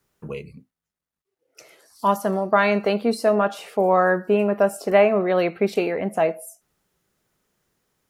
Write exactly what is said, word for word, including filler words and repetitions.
waiting. Awesome. Well, Brian, thank you so much for being with us today. We really appreciate your insights.